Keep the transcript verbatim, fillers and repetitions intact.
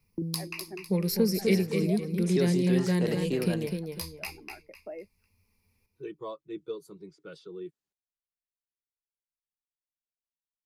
Olusozi Elgon luliraanye Uganda ne Kenya. They brought, they built something specially